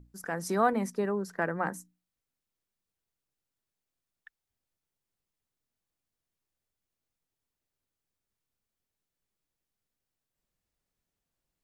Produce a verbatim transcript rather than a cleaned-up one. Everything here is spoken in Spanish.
sus canciones, quiero buscar más.